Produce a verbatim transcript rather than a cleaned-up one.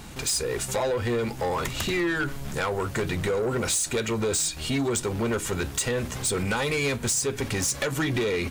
to say follow him on here. Now we're good to go. We're going to schedule this. He was the winner for the tenth. So nine A M Pacific is every day